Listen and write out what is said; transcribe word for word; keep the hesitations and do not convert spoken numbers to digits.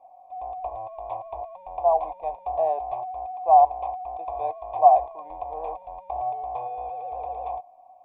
Now we can add some effects like reverb.